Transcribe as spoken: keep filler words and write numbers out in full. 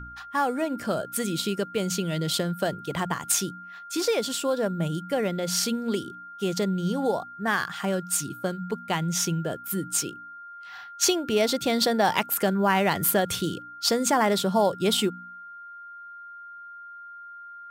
还有认可自己是一个变性人的身份，给他打气，其实也是说着每一个人的心里给着你我那还有几分不甘心的自己。性别是天生的 X 跟 Y 染色体，生下来的时候也许